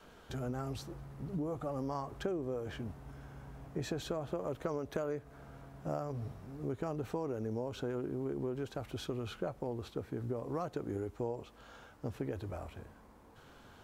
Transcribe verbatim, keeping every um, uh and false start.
to announce work on a Mark two version. He says, so I thought I'd come and tell you um, we can't afford it anymore, so we'll just have to sort of scrap all the stuff you've got, write up your reports and forget about it.